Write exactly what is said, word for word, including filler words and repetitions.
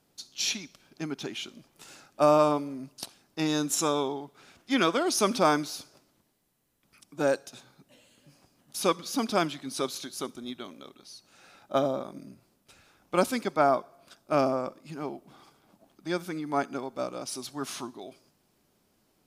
cheap imitation. Um, and so, you know, there are sometimes that, sub, sometimes you can substitute something you don't notice. Um, but I think about, uh, you know, the other thing you might know about us is we're frugal.